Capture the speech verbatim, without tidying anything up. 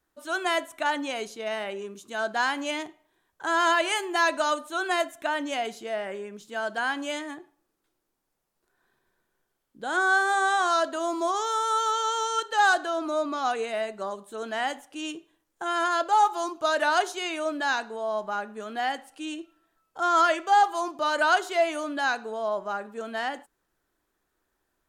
Córeczka niesie im śniadanie, a jednego córeczka niesie im śniadanie. Do domu, do domu mojego córeczki, a bowiem porosieją na głowach wionecki. Oj, bowiem porosieją na głowach wionecki.